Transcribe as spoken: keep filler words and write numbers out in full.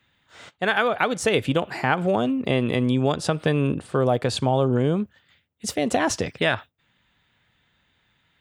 And I, I would say if you don't have one and, and you want something for like a smaller room, it's fantastic. Yeah.